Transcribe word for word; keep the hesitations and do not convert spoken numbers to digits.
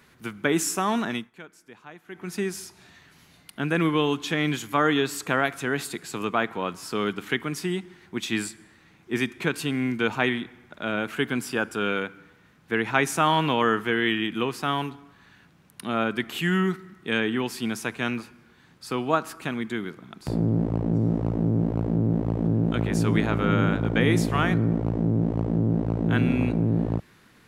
the bass sound, and it cuts the high frequencies. And then we will change various characteristics of the bicquad. So the frequency, which is, is it cutting the high uh, frequency at a very high sound or very low sound? Uh, the Q, uh, you will see in a second. So what can we do with that? Okay, so we have a, a bass, right? And